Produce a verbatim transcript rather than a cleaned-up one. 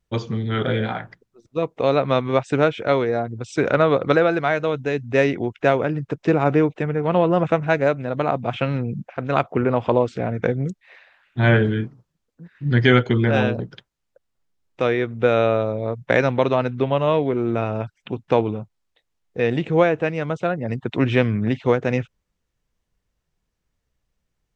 بس من غير اي حاجه. بالظبط اه. لا ما ما بحسبهاش قوي يعني، بس انا ب- بلاقي بقى اللي معايا دوت ده اتضايق وبتاع، وقال لي انت بتلعب ايه وبتعمل ايه، وانا والله ما فاهم حاجه يا ابني، انا بلعب عشان احنا بنلعب كلنا وخلاص يعني، فاهمني. هاي ده كده كلنا على آه فكره. طيب، آه بعيدا برضو عن الدومنه وال- والطاوله، آه ليك هوايه تانية مثلا؟ يعني انت بتقول جيم، ليك هوايه تانية؟